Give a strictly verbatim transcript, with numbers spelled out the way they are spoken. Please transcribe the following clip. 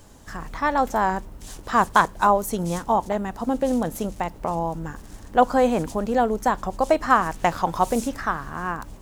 ค่ะถ้าเราจะผ่าตัดเอาสิ่งนี้ออกได้ไหมเพราะมันเป็นเหมือนสิ่งแปลกปลอมอะเราเคยเห็นคนที่เรารู้จักเขาก็ไปผ่าแต่ของเขาเป็นที่ขา